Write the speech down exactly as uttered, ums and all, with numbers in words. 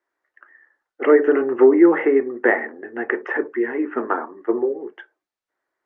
Roeddwn yn fwy o hen ben nag y tybiai fy mam fy mod.